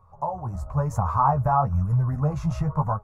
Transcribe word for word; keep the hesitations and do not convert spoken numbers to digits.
always place a high value in the relationship of our